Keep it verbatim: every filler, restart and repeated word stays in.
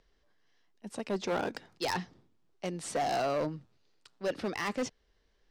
It's like a drug. Yeah. And so went from academic